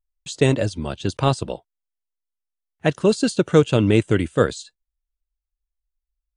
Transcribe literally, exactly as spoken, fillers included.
understand as much as possible. At closest approach on May thirty-first,